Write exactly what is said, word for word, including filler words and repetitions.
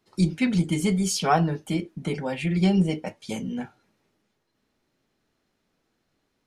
Il publie des éditions annotées des lois juliennes et papiennes.